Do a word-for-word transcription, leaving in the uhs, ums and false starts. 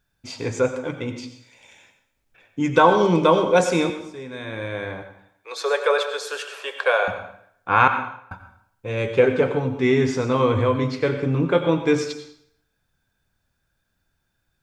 Exatamente. E dá um dá um assim, eu não sei, né, não sou daquelas pessoas que fica: "Ah, eh, quero que aconteça", não, eu realmente quero que nunca aconteça.